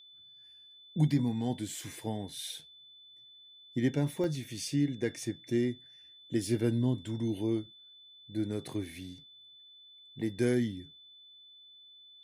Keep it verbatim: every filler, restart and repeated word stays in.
ou des moments de souffrance. Il est parfois difficile d'accepter les événements douloureux de notre vie, les deuils,